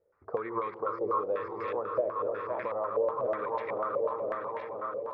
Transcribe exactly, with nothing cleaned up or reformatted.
Cody Rhodes wrestles with a torn tech.